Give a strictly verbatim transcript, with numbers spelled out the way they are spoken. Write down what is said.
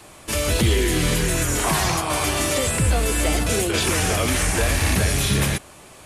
The Sunset Nation. The Sunset Nation.